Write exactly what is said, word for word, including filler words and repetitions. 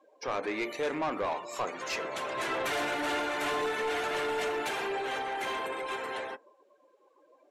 شهدای کرمان را خواهید شد.